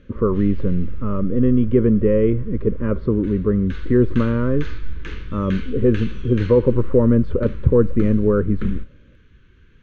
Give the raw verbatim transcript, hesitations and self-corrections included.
for a reason. Um, in any given day, it could absolutely bring tears to my eyes. Um, his his vocal performance at, towards the end, where he's